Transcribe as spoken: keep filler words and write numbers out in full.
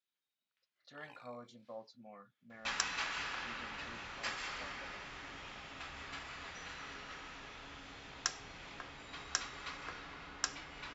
During college in Baltimore, Maryland, she was in group arts company.